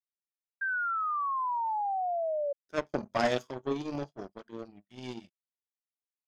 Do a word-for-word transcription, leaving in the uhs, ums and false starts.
ถ้าผมไปเขาก็ยิ่งโมโหกว่าเดิมอีกพี่